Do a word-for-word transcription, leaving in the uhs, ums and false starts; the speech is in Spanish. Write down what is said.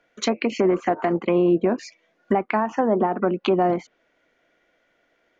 lucha que se desata entre ellos, la casa del árbol queda destruida.